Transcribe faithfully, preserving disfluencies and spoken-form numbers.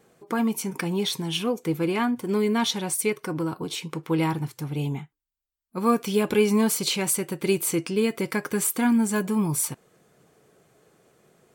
Памятен, конечно, желтый вариант, но и наша расцветка была очень популярна в то время. Вот я произнес сейчас это тридцать лет и как-то странно задумался.